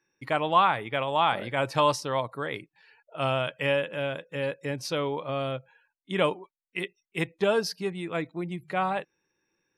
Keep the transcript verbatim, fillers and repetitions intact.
you got to lie. You got to lie. Right. You got to tell us they're all great. Uh, and, uh, and so, uh, you know, it, it does give you, like, when you've got